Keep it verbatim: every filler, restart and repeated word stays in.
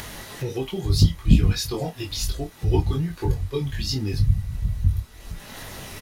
On retrouve aussi plusieurs restaurants et bistrots reconnus pour leur bonne cuisine maison.